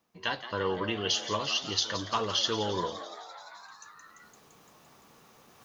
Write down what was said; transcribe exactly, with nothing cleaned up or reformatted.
Habilitat per a obrir les flors i escampar la seua olor.